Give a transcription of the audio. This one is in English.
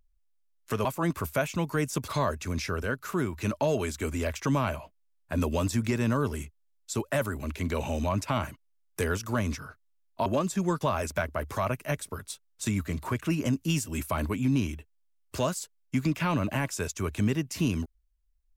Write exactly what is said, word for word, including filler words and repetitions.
For the offering professional-grade support to ensure their crew can always go the extra mile. And the ones who get in early so everyone can go home on time. There's Grainger. The ones who work lies backed by product experts so you can quickly and easily find what you need. Plus, you can count on access to a committed team